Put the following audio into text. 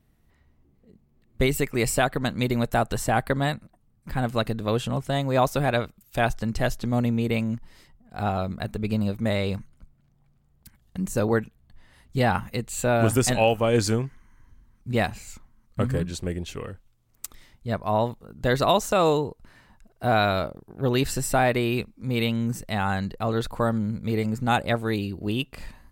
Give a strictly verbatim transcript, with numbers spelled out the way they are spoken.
basically a sacrament meeting without the sacrament, kind of like a devotional thing. We also had a fast and testimony meeting um, at the beginning of May. And so we're, yeah, it's... Uh, Was this and, all via Zoom? Yes. Okay, mm-hmm. Just making sure. Yep, all. There's also uh, Relief Society meetings and Elders Quorum meetings, not every week.